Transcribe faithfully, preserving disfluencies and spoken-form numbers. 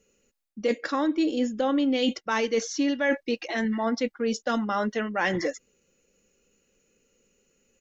The county is dominated by the Silver Peak and Monte Cristo mountain ranges.